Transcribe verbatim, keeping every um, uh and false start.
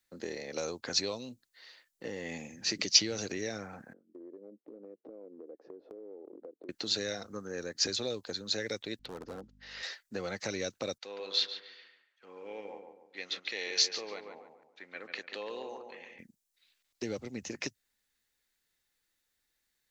de la educación. Eh, sí que chiva sería vivir en un planeta donde el acceso gratuito sea, donde el acceso a la educación sea gratuito, ¿verdad? De buena calidad para todos. Yo pienso que esto, bueno, primero que todo, eh, te va a permitir que